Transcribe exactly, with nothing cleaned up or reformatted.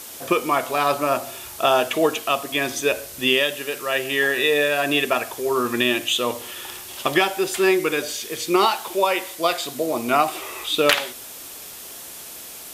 Put my plasma uh, torch up against the, the edge of it right here. Yeah, I need about a quarter of an inch. So I've got this thing, but it's it's not quite flexible enough. So